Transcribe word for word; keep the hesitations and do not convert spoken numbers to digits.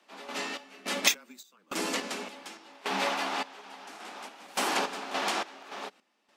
Chavi Simon.